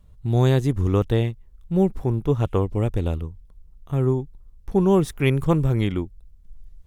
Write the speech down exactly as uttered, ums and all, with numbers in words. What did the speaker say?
মই আজি ভুলতে মোৰ ফোনটো হাতৰ পৰা পেলালোঁ আৰু ফোনৰ স্ক্ৰীনখন ভাঙিলোঁ।